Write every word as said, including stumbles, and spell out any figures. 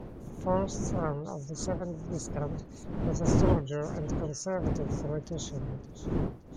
Fourth son of the seventh Viscount, was a soldier and Conservative politician.